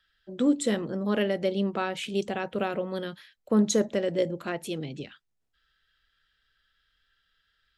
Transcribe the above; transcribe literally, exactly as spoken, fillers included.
ducem în orele de limba și literatura română conceptele de educație media?